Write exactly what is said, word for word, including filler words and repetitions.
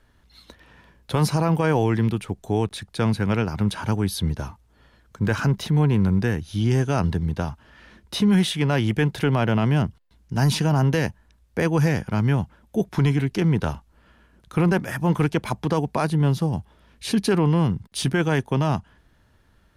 전 사람과의 어울림도 좋고 직장 생활을 나름 잘하고 있습니다. 근데 한 팀원이 있는데 이해가 안 됩니다. 팀 회식이나 이벤트를 마련하면 난 시간 안 돼, 빼고 해 라며 꼭 분위기를 깹니다. 그런데 매번 그렇게 바쁘다고 빠지면서 실제로는 집에 가 있거나